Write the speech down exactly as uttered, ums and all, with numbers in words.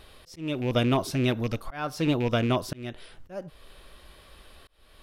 Sing it? Will they not sing it? Will the crowd sing it? Will they not sing it? That